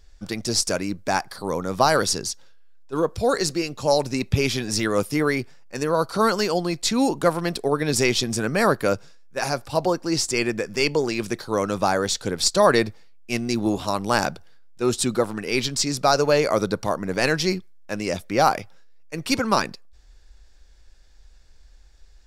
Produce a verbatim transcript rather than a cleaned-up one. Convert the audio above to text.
attempting to study bat coronaviruses. The report is being called the Patient Zero Theory, and there are currently only two government organizations in America that have publicly stated that they believe the coronavirus could have started in the Wuhan lab. Those two government agencies, by the way, are the Department of Energy and the F B I. And keep in mind,